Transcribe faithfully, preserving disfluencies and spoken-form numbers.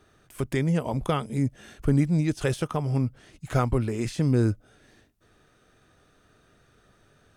for denne her omgang. I, på nitten niogtres, så kommer hun i karambolage med